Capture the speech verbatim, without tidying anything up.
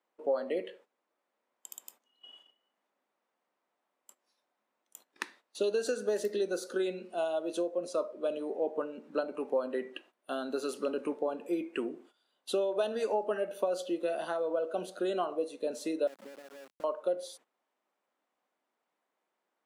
zero point eight. So this is basically the screen uh, which opens up when you open Blender two point eight, and this is Blender two point eight two. So when we open it first, you can have a welcome screen on which you can see the shortcuts.